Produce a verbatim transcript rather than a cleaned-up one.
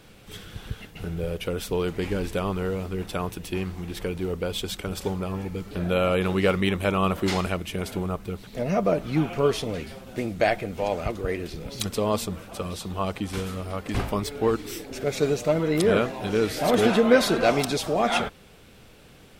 and uh, try to slow their big guys down. They're uh, they're a talented team. We just got to do our best, just kind of slow them down a little bit. And uh, you know, we got to meet them head on if we want to have a chance to win up there. And how about you personally being back involved? How great is this? It's awesome. It's awesome. Hockey's a hockey's a fun sport, especially this time of the year. Yeah, it is. How much did you miss it? I mean, just watching.